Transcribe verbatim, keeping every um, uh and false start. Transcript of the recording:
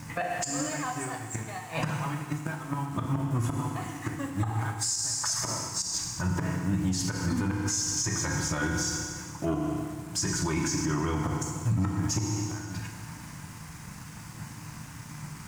But do we have sex again? I mean, is that a modern phenomenon? You have sex first, and then you spend the next six episodes, or six weeks if you're a real person.